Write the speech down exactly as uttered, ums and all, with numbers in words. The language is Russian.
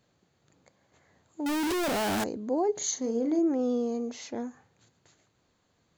выбирай больше или меньше